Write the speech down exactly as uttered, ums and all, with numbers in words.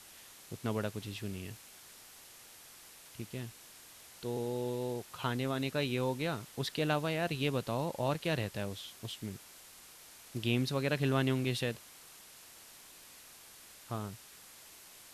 उतना बड़ा कुछ इशू नहीं है। ठीक है, तो खाने वाने का ये हो गया। उसके अलावा यार ये बताओ और क्या रहता है उस उसमें? गेम्स वगैरह खिलवाने होंगे शायद। हाँ